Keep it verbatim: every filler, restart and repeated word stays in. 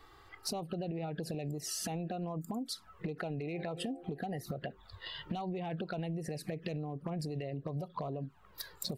So after that, we have to select this center node points, click on delete option, click on S button. Now we have to connect these respected node points with the help of the column. So